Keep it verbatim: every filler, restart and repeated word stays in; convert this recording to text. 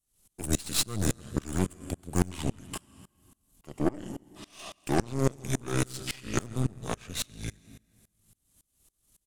вместе с нами живет попугай-жулик, который тоже является членом нашей семьи.